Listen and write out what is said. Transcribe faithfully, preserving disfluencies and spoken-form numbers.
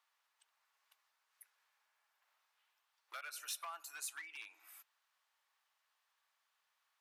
Let us respond to this reading